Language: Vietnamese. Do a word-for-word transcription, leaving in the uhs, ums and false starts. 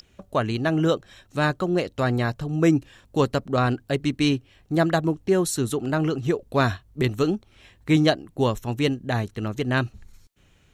quản lý năng lượng và công nghệ tòa nhà thông minh của tập đoàn a pê pê nhằm đạt mục tiêu sử dụng năng lượng hiệu quả, bền vững, ghi nhận của phóng viên Đài Tiếng nói Việt Nam.